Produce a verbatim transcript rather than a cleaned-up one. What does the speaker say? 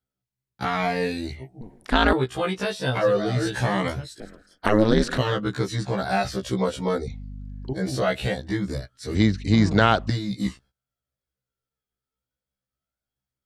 I Connor with twenty touchdowns. I released Connor. I released Connor because he's going to ask for too much money, Ooh. and so I can't do that. So he's he's not the.